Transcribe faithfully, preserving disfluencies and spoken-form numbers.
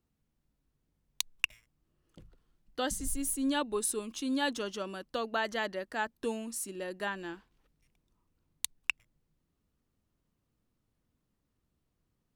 Tɔsisi si nye Bosomtwi nye dzɔdzɔmetɔ gbadza ɖeka toŋ si le Ghana.